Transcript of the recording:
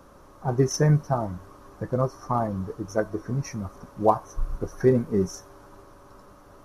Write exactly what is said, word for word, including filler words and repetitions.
At the same time, they cannot find the exact definition of what a feeling is.